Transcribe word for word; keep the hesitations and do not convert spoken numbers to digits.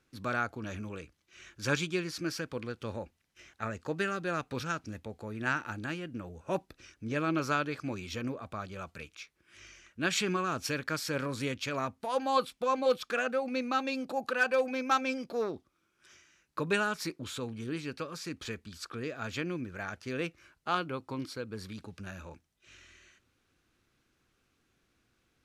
z baráku nehnuli. Zařídili jsme se podle toho. Ale kobyla byla pořád nepokojná a najednou hop měla na zádech moji ženu a pádila pryč. Naše malá dcerka se rozječela. Pomoc, pomoc, kradou mi maminku, kradou mi maminku. Kobyláci usoudili, že to asi přepískli a ženu mi vrátili a dokonce bez výkupného.